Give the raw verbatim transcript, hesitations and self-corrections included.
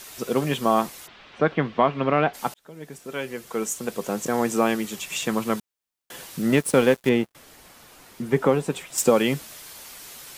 również ma całkiem ważną rolę, aczkolwiek jest to trochę wykorzystany potencjał moim zdaniem i rzeczywiście można nieco lepiej wykorzystać w historii.